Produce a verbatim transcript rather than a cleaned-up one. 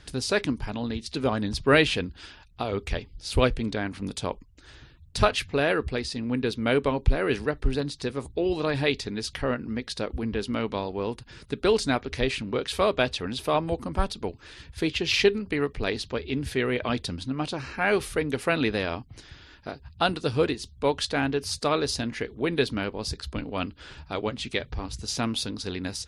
The second panel needs Divine Inspiration. Okay, swiping down from the top. Touch Player replacing Windows Mobile Player is representative of all that I hate in this current mixed up Windows Mobile world. The built-in application works far better and is far more compatible. Features shouldn't be replaced by inferior items, no matter how finger-friendly they are. Uh, under the hood, it's bog standard, stylus-centric Windows Mobile six point one uh, once you get past the Samsung silliness.